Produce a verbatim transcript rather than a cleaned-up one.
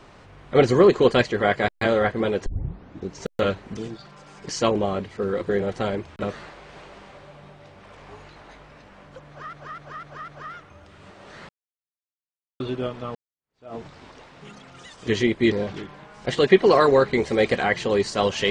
I mean, it's a really cool texture pack. I highly recommend it. It's a sell mod for Ocarina of Time. No. Those who don't know, sell. Actually, people are working to make it actually sell shape.